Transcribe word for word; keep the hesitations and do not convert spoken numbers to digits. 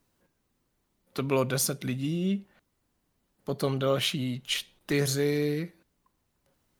to bylo deset lidí, potom další čtyři